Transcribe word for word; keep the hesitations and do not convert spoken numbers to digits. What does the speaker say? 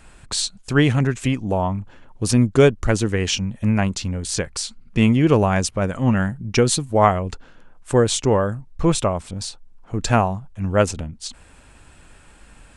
three hundred feet long, was in good preservation in nineteen oh six, being utilized by the owner, Joseph Wild, for a store, post office, hotel, and residence.